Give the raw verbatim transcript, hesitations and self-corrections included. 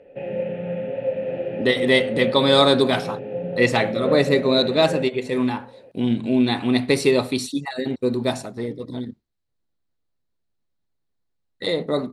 De- de- del comedor de tu casa. Exacto, no puede ser el comedor de tu casa, tiene que ser una, un- una, una especie de oficina dentro de tu casa. Sí, totalmente. Eh, pero